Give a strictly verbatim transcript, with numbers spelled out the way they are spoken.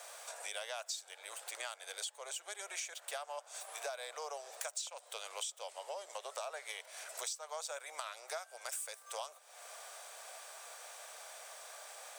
di ragazzi degli ultimi anni delle scuole superiori, cerchiamo di dare loro un cazzotto nello stomaco in modo tale che questa cosa rimanga come effetto anche